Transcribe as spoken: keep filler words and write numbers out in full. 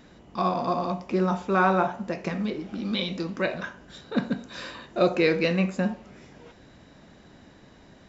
or okay lah flour lah that can make be made into bread lah okay okay next ah